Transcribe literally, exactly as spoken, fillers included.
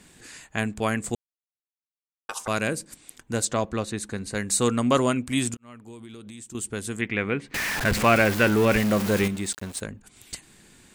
and zero point four as far as the stop loss is concerned. So number one, please do not go below these two specific levels as far as the lower end of the range is concerned.